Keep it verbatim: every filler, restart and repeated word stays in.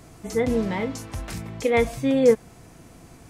animales classés